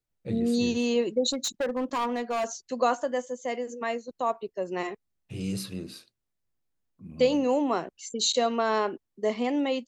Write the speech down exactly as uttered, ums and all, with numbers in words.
É isso, isso. E deixa eu te perguntar um negócio. Tu gosta dessas séries mais utópicas, né? Isso, isso. Tem uma que se chama The Handmaid's